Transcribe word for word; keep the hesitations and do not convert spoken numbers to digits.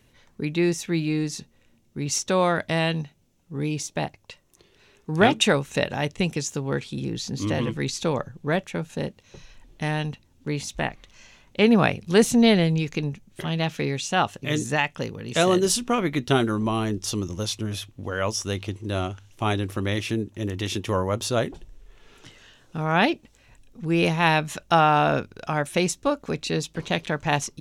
reduce, reuse, restore, and respect. Retrofit, I think, is the word he used instead mm-hmm. of restore. Retrofit and respect. Anyway, listen in and you can find out for yourself exactly and what he Ellen, said. Ellen, this is probably a good time to remind some of the listeners where else they can uh, find information in addition to our website. All right. We have uh, our Facebook, which is Protect Our Past